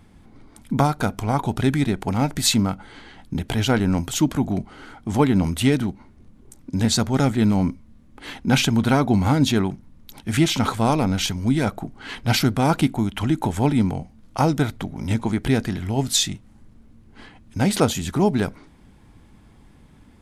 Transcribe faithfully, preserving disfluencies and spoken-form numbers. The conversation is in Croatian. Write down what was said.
Baka polako prebire po natpisima neprežaljenom suprugu, voljenom djedu, nezaboravljenom našemu dragom anđelu, vječna hvala našem ujaku, našoj baki koju toliko volimo, Albertu, njegovi prijatelji lovci. Na izlazu iz groblja